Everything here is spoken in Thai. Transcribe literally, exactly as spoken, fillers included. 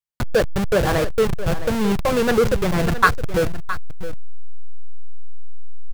เกิดมันเกิดอะไรขึ้นตรงนี้พวกนี้มันรู้สึกยังไงมันตักเดินมันตักเดิน